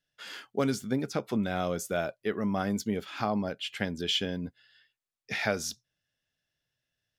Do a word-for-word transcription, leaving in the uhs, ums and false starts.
One is the thing that's helpful now is that it reminds me of how much transition has